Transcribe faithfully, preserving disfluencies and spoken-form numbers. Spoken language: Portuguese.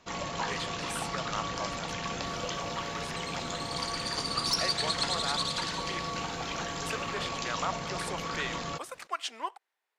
Deixa eu descer a mapa pra ficar. É igual namorar comigo. Você não deixa de me amar porque eu sou feio. Você que continua